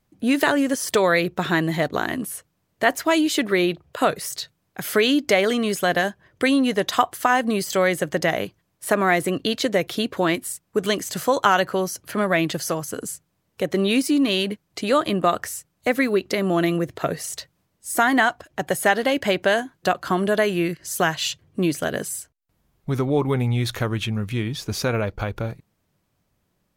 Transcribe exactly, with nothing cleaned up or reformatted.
You value the story behind the headlines. That's why you should read Post, a free daily newsletter bringing you the top five news stories of the day, summarising each of their key points with links to full articles from a range of sources. Get the news you need to your inbox every weekday morning with Post. Sign up at thesaturdaypaper.com.au slash newsletters. With award-winning news coverage and reviews, The Saturday Paper